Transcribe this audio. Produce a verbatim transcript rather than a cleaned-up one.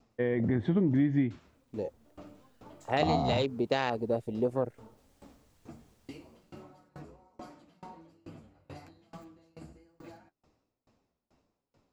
آه، جنسيته انجليزي. لا. هل اه اللعيب بتاعك ده في الليفر؟